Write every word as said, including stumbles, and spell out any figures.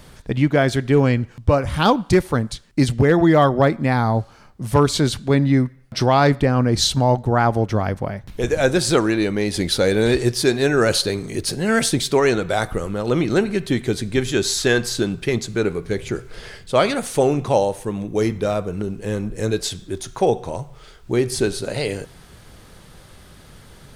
that you guys are doing. But how different is where we are right now versus when you drive down a small gravel driveway? Uh, this is a really amazing site, and it's an interesting it's an interesting story in the background. Now, let me let me get to it because it gives you a sense and paints a bit of a picture. So I get a phone call from Wade Dobbin, and and, and it's it's a cold call. Wade says, "Hey,